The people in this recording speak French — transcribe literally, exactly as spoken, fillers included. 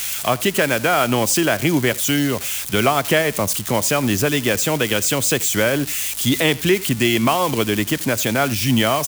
Hockey Canada a annoncé la réouverture de l'enquête en ce qui concerne les allégations d'agression sexuelle qui impliquent des membres de l'équipe nationale junior.